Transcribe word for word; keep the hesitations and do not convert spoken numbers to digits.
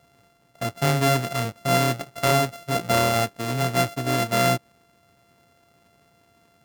attended and played college football at the University of Arizona.